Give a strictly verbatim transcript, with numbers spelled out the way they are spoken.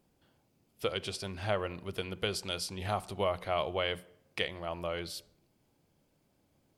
that are just inherent within the business, and you have to work out a way of getting around those